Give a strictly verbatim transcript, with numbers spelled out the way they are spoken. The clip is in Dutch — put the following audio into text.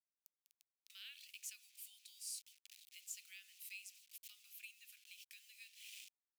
Maar ik zag ook foto's op Instagram en Facebook van bevriende verpleegkundigen